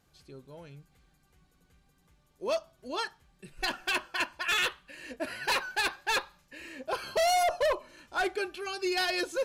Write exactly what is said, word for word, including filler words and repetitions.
Still going. What? What? Oh, I control the I S